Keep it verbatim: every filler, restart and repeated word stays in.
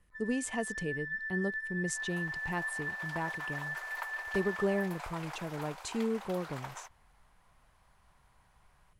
Louise hesitated and looked from Miss Jane to Patsy and back again. They were glaring upon each other like two gorgons.